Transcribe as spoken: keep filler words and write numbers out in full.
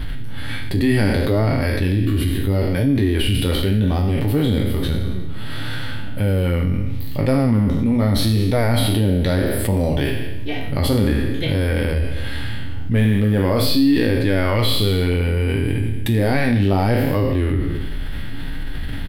Det er det her, der gør, at jeg lige pludselig kan gøre den anden del, jeg synes, der er spændende, meget mere professionelt, for eksempel. Øhm, og der må man nogle gange sige, at der er studerende, der ikke formår det. Ja. Og sådan er det. Ja. Øh, men, men jeg vil også sige, at jeg også, øh, det er en live oplevelse.